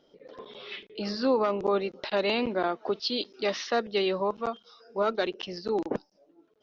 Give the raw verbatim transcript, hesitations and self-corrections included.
izuba ngo ritarenga Kuki yasabye Yehova guhagarika izuba